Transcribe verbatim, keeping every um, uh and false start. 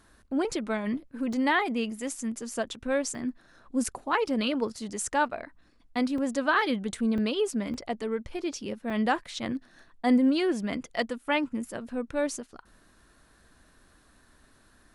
Winterbourne, who denied the existence of such a person, was quite unable to discover, and he was divided between amazement at the rapidity of her induction and amusement at the frankness of her persiflage.